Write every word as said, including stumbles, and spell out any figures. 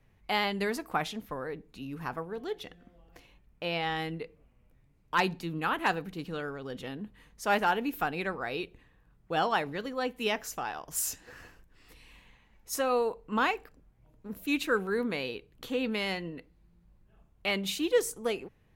And there's a question for, do you have a religion? And I do not have a particular religion, so I thought it'd be funny to write, well, I really like the X-Files. So my future roommate came in and she just, like,